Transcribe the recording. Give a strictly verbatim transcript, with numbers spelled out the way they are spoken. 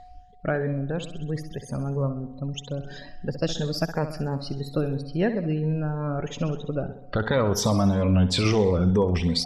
правильно, да, что быстрость самое главное, потому что достаточно высока цена в себестоимости ягоды именно ручного труда. Какая вот самая, наверное, тяжелая должность